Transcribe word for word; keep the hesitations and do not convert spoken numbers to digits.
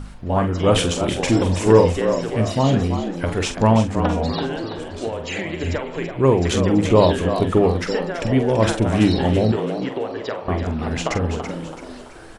wandered restlessly to and fro, and finally, after sprawling for a moment, rose and moved off into the gorge, to be lost to view along the nearest turtle.